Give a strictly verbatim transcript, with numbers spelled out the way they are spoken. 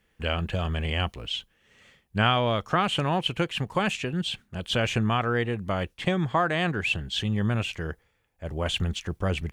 downtown Minneapolis. Now, uh, Crossan also took some questions. That session moderated by Tim Hart Anderson, senior minister at Westminster Presbyterian.